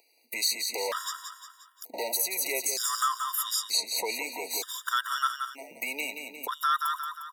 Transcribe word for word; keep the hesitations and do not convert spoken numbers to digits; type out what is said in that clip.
pieces for dem still get for Lagos, Benin,